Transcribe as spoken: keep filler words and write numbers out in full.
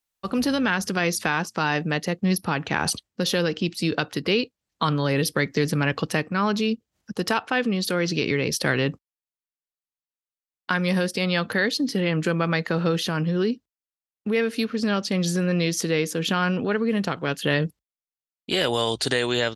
Welcome to the Mass Device Fast five MedTech News Podcast, the show that keeps you up to date on the latest breakthroughs in medical technology with the top five news stories to get your day started. I'm your host, Danielle Kirsch, and today I'm joined by my co-host, Sean Hooley. We have a few personnel changes in the news today. So, Sean, what are we going to talk about today? Yeah, well, today we have